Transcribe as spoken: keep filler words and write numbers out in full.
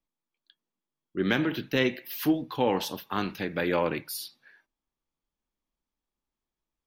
Remember to take full course of antibiotics.